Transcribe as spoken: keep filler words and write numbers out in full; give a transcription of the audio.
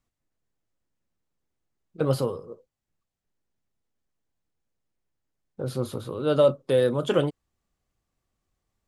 でもそう、そうそうそう。だだって、もちろん